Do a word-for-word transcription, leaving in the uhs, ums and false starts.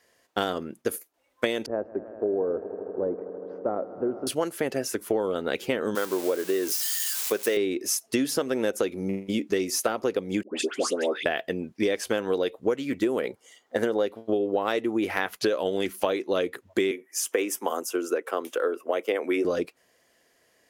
Um, the Fantastic Four, like, stop. There's this one Fantastic Four run. I can't remember what it is, but they do something that's like mute. They stop like a mutation or something like that, and the X-Men were like, "What are you doing?" And they're like, "Well, why do we have to only fight like big space monsters that come to Earth? Why can't we like